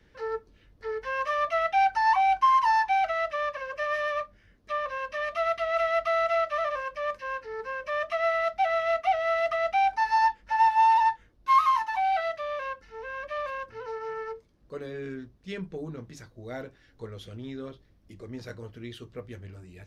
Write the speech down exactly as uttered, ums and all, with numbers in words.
Con el tiempo uno empieza a jugar con los sonidos y comienza a construir sus propias melodías.